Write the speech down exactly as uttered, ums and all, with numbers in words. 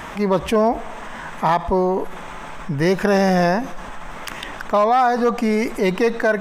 कि बच्चों आप देख रहे हैं कौवा है जो कि एक एक कर